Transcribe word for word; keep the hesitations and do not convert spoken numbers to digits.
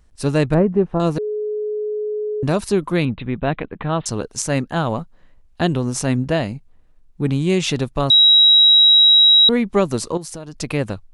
So they bade their father, and after agreeing to be back at the castle at the same hour, and on the same day, when a year should have passed, three brothers all started together.